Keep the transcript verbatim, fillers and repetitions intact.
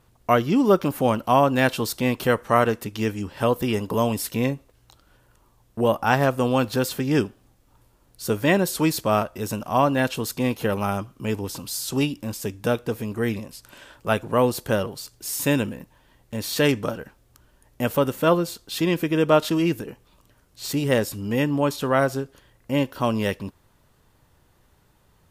Are you looking for an all-natural skincare product to give you healthy and glowing skin? Well, I have the one just for you. Savannah Sweet Spot is an all-natural skincare line made with some sweet and seductive ingredients like rose petals, cinnamon, and shea butter. And for the fellas, she didn't forget about you either. She has men moisturizer and cognac.